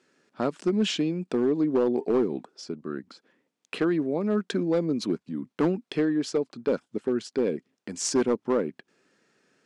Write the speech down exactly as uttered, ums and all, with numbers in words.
"Have the machine thoroughly well oiled," said Briggs. "Carry one or two lemons with you. Don't tear yourself to death the first day. And sit upright."